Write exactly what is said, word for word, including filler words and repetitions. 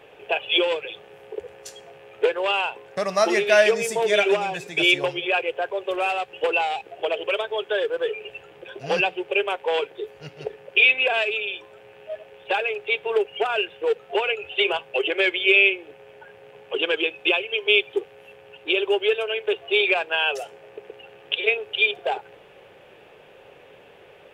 estaciones. Benoit, pero nadie cae ni siquiera en investigación. Inmobiliaria está controlada por la, por la Suprema Corte, bebé, ¿Mm? por la Suprema Corte. Y de ahí salen títulos falsos por encima. Óyeme bien, óyeme bien, de ahí mismito. Y el gobierno no investiga nada. ¿Quién quita